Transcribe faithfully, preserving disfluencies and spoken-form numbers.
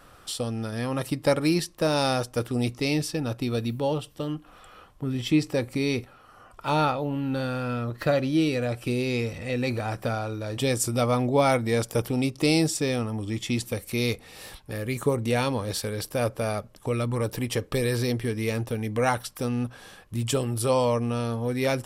È una chitarrista statunitense nativa di Boston, musicista che ha una carriera che è legata al jazz d'avanguardia statunitense, una musicista che eh, ricordiamo essere stata collaboratrice per esempio di Anthony Braxton, di John Zorn o di altri